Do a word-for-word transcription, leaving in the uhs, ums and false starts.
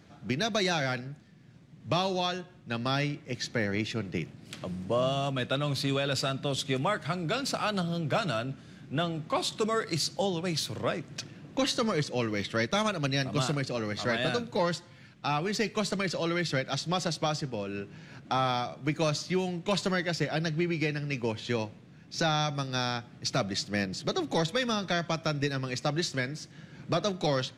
binabayaran, bawal na may expiration date. Aba, may tanong si Wela Santos kay Mark, hanggang saan ang hangganan ng customer is always right? Customer is always right. Tama naman yan, Tama. customer is always Tama right. Yan. But of course, uh, we say customer is always right as much as possible uh, because yung customer kasi ang nagbibigay ng negosyo sa mga establishments. But of course, may mga karapatan din ang mga establishments. But of course,